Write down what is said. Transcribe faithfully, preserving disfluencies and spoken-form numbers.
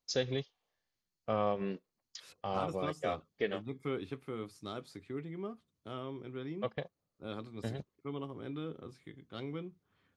tatsächlich. Ähm, Ah, das aber ja, Lustige. genau. Ich habe für, ich hab für Snipe Security gemacht ähm, in Berlin. Okay. Äh, hatte eine Mhm. Security-Firma noch am Ende, als ich gegangen bin.